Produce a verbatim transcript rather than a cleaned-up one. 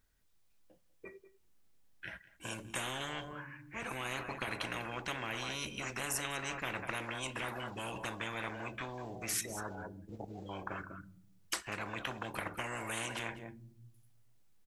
Então, era uma época, cara, que não volta mais. E, e os desenhos ali, cara, pra mim, Dragon Ball também eu era muito viciado. Em Dragon Ball, cara. Era muito bom, cara. Power Ranger.